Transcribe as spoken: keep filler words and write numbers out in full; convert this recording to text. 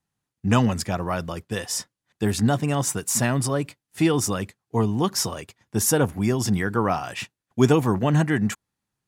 No one's got a ride like this. There's nothing else that sounds like, feels like, or looks like the set of wheels in your garage. With over one hundred twenty